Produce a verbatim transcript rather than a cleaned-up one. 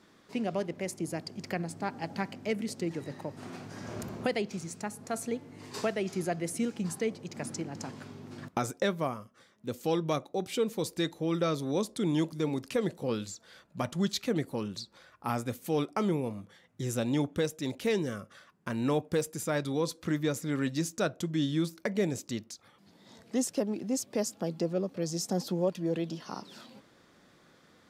The thing about the pest is that it can attack every stage of the crop. Whether it is tasseling, whether it is at the silking stage, it can still attack. As ever, the fallback option for stakeholders was to nuke them with chemicals. But which chemicals? As the fall armyworm is a new pest in Kenya and no pesticide was previously registered to be used against it. This, this pest might develop resistance to what we already have.